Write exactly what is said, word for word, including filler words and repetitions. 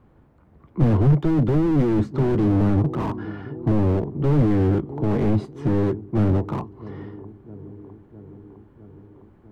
まあ、本当にどういうストーリーになるのか、もうどういうこう演出なのか、